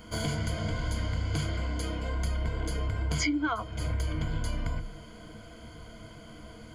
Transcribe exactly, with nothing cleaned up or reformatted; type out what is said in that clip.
青浩。